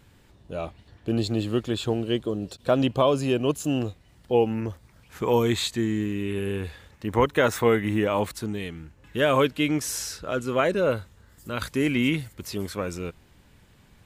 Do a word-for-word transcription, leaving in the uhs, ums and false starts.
ja, bin ich nicht wirklich hungrig und kann die Pause hier nutzen, um für euch die, die Podcast-Folge hier aufzunehmen. Ja, heute ging es also weiter nach Delhi, beziehungsweise